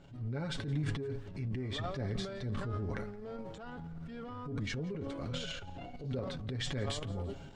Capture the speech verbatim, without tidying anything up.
Naaste liefde in deze tijd ten gehore. Hoe bijzonder het was om dat destijds te mogen